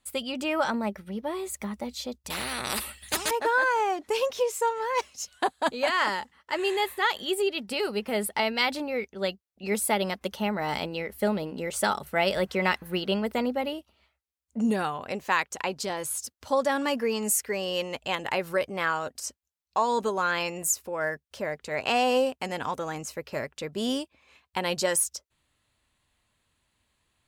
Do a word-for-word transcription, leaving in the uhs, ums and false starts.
that you do, I'm like, Reba has got that shit down. Oh my God, thank you so much. Yeah. I mean, that's not easy to do because I imagine you're like, you're setting up the camera and you're filming yourself, right? Like you're not reading with anybody? No. In fact, I just pull down my green screen and I've written out all the lines for character A and then all the lines for character B. And I just